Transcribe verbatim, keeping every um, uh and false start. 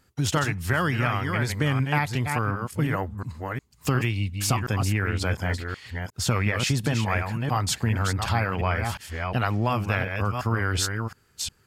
who started very young and has been acting for, you know, thirty-something years, I think. So, yeah, she's been, like, on screen her entire life. And I love that her career is